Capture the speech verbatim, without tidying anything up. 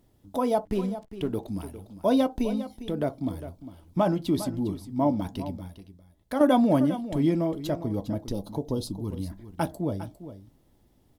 koya piny to dok malo, oya piny to dak malo. Mano chiwo sibuor ma omake gi bade. Kano da muonye to yeno chako ywak matek kokwayo sibuor niya, akwayi